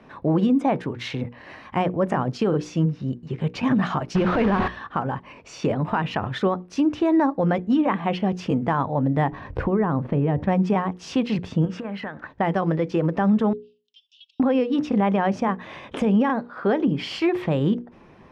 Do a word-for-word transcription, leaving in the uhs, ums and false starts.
吴音在主持。哎，我早就心仪一个这样的好机会了。好了，闲话少说，今天呢，我们依然还是要请到我们的土壤肥料专家戚志平先生来到我们的节目当中，朋友一起来聊一下怎样合理施肥。